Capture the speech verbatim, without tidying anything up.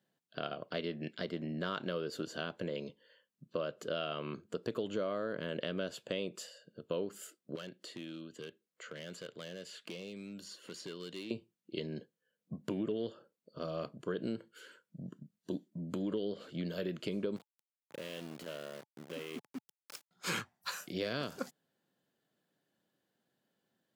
Uh, I didn't. I did not know this was happening, but um, the Pickle Jar and M S Paint both went to the Transatlantis Games facility in Bootle, uh, Britain, Bo- Bootle, United Kingdom, and uh, they, yeah.